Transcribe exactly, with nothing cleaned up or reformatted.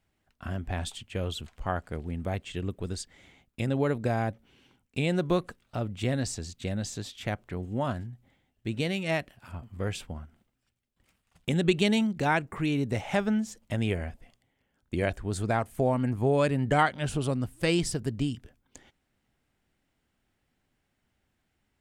I'm Pastor Joseph Parker. We invite you to look with us in the Word of God in the book of Genesis, Genesis chapter one, beginning at uh, verse one. In the beginning, God created the heavens and the earth. The earth was without form and void, and darkness was on the face of the deep.